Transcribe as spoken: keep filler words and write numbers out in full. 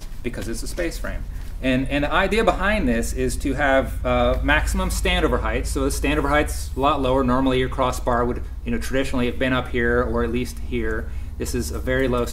because it's a space frame. And, and the idea behind this is to have uh, maximum standover height. So the standover height's a lot lower. Normally your crossbar would, you know, traditionally have been up here or at least here. This is a very low